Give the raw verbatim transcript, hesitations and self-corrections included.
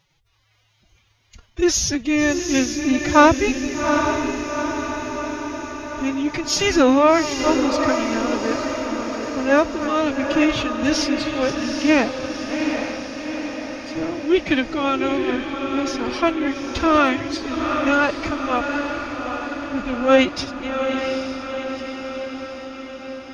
This again is the copy, and you can see the large bubbles coming out of it. Without the modification, this is what you get. So we could have gone over this a hundred times and not come up with the right